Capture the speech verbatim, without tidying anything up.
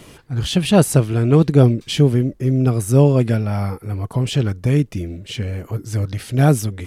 אני חושב שהסבלנות גם, שוב, אם, אם נחזור רגע למקום של הדייטים, שזה עוד לפני הזוגיות,